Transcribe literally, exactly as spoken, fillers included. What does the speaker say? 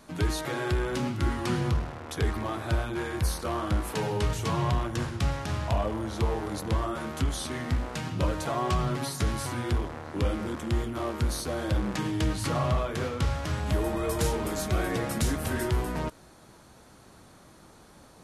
This can be real. Take my hand, it's time for trying. I was always blind to see, but time stands still when between us and desire. You will always make me feel